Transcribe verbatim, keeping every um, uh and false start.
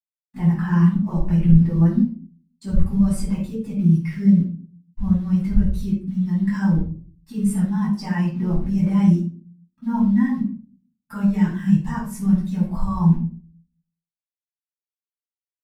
ธนาคารออกไปโดนๆจนกว่าเศรษฐกิจจะดีขึ้นพอหน่วยธุรกิจมีเงินเข้าจึงสามารถจ่ายดอกเบี้ยได้นอกนั้นก็อยากให้ภาคส่วนเกี่ยวข้อง